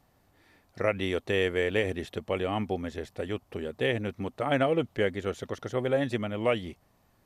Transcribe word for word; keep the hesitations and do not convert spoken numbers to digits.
radio, T V, lehdistö paljon ampumisesta juttuja tehnyt, mutta aina olympiakisoissa, koska se on vielä ensimmäinen laji,